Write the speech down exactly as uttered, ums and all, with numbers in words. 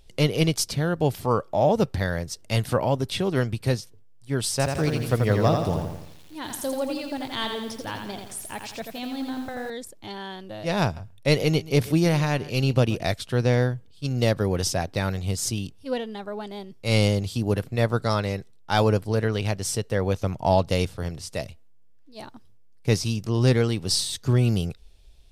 And and it's terrible for all the parents and for all the children because you're separating from, from your loved one. one. Yeah, so what are you going to add into that mix? Extra family members and... Uh, yeah, and, and if we had had anybody extra there, he never would have sat down in his seat. He would have never went in. And he would have never gone in. I would have literally had to sit there with him all day for him to stay. Yeah. Because he literally was screaming